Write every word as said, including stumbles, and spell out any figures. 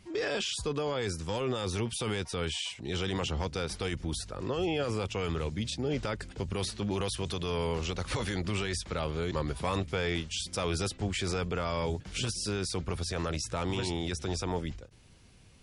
Wiesz, stodoła jest wolna, zrób sobie coś, jeżeli masz ochotę, stoi pusta. No i ja zacząłem robić, no i tak po prostu urosło to do, że tak powiem, dużej sprawy. Mamy fanpage, cały zespół się zebrał, wszyscy są profesjonalistami i jest to niesamowite.